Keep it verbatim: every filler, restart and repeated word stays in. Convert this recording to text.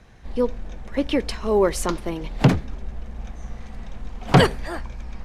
You'll break your toe or something.